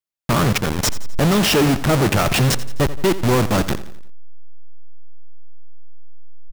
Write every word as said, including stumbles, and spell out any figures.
monitors, and they'll show you coverage options that fit your budget.